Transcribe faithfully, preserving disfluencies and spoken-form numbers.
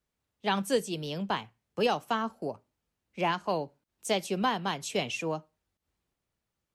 让自己明白，不要发火，然后再去慢慢劝说。